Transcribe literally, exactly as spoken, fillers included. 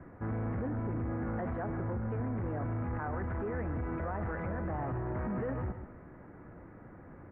Bluetooth, adjustable steering wheel, power steering, driver airbag. This